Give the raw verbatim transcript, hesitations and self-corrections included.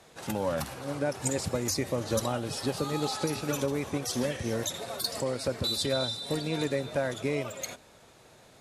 More. And that miss by Yusuf Al-Jamal is just an illustration of the way things went here for Santa Lucia for nearly the entire game.